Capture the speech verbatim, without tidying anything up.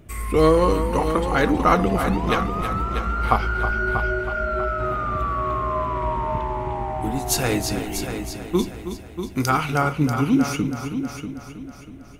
So, doch das eine oder andere finden lernen. Ha, ha, ha, ha. Polizeiserie. Nachladen grüßen.